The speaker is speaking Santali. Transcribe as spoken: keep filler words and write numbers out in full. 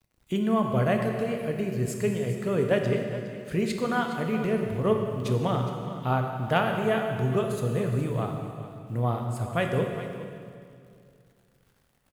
ᱤᱧ ᱱᱚᱣᱟ ᱵᱟᱰᱟᱭ ᱠᱟᱛᱮ ᱟᱹᱰᱤ ᱨᱟᱹᱥᱠᱟᱹᱧ ᱟᱹᱭᱠᱟᱹᱣ ᱮᱫᱟ ᱡᱮ ᱯᱷᱨᱤᱡᱽ ᱠᱷᱚᱱᱟᱜ ᱟᱹᱰᱤ ᱰᱷᱮᱨ ᱵᱚᱨᱚᱯᱷ ᱡᱚᱢᱟᱜ ᱟᱨ ᱫᱟᱜ ᱨᱮᱭᱟᱜ ᱵᱷᱩᱜᱟᱹᱜ ᱥᱚᱞᱦᱮ ᱦᱩᱭᱩᱜᱼᱟ ᱾ ᱱᱚᱣᱟ ᱥᱟᱯᱷᱟᱭ ᱫᱚ